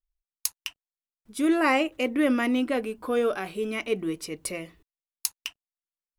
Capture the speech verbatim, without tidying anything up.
Julai e dwe ma niga gi koyo ahinya e dweche te.